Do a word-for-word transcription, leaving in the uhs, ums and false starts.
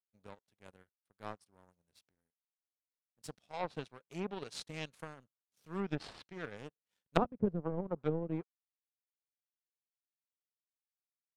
built together for God's dwelling in the Spirit. And so Paul says we're able to stand firm through the Spirit, not because of our own ability